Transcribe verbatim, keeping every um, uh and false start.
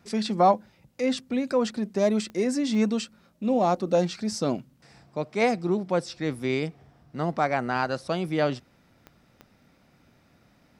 O festival explica os critérios exigidos no ato da inscrição. Qualquer grupo pode se inscrever, não pagar nada, só enviar os